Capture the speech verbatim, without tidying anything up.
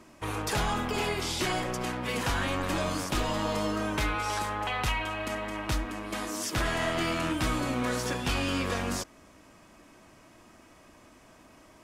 Talking shit behind closed doors, spreading rumors to even